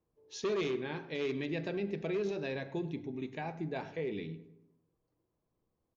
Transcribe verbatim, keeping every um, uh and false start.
Serena è immediatamente presa dai racconti pubblicati da Haley.